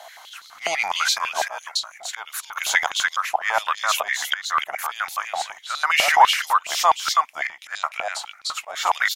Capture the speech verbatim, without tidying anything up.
meaningless in science instead of focusing on harsh realities facing American families. Time is short for something, something happens. That's why so many